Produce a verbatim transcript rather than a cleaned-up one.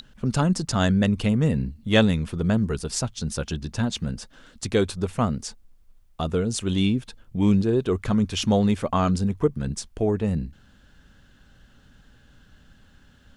From time to time men came in, yelling for the members of such and such a detachment to go to the front. Others, relieved, wounded, or coming to Smolny for arms and equipment, poured in.